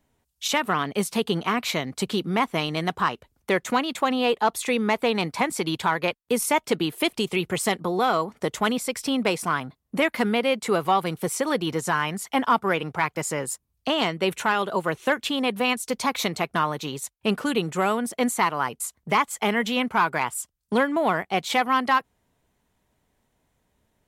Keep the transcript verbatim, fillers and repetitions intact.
Chevron is taking action to keep methane in the pipe. Their twenty twenty-eight upstream methane intensity target is set to be fifty-three percent below the twenty sixteen baseline. They're committed to evolving facility designs and operating practices. And they've trialed over thirteen advanced detection technologies, including drones and satellites. That's energy in progress. Learn more at Chevron dot com.